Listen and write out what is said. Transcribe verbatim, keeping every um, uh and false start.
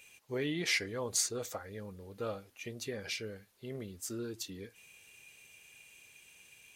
唯一使用此反应炉的军舰是伊米兹级。